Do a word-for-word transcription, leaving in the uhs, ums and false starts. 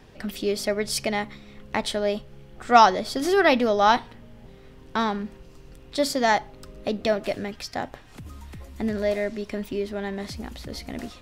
confused, so we're just gonna actually draw this. So this is what I do a lot, um, just so that I don't get mixed up and then later be confused when I'm messing up. So this is gonna be